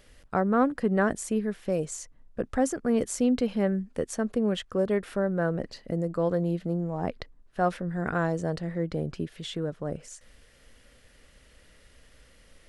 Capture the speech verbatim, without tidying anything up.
Armand could not see her face, but presently it seemed to him that something which glittered for a moment in the golden evening light fell from her eyes onto her dainty fichu of lace.